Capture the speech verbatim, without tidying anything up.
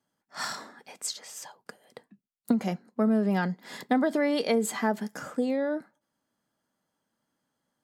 It's just so good. Okay, we're moving on. Number three is have clear